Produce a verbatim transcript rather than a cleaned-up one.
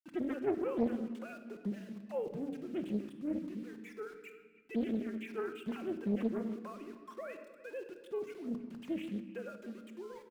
Church, not a body of Christ, but as a social institution set up in this world.